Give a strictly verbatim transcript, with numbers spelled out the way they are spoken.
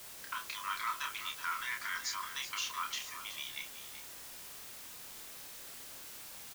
Anche una grande abilità nella creazione dei personaggi femminili.